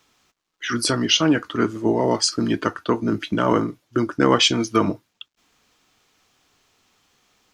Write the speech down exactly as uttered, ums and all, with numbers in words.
"Wśród zamieszania, które wywołała swym nietaktownym finałem, wymknęła się z domu."